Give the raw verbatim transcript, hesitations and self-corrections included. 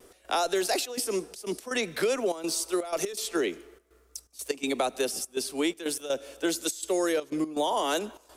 Uh, there's actually some, some pretty good ones throughout history. I was thinking about this this week. There's the, there's the story of Mulan,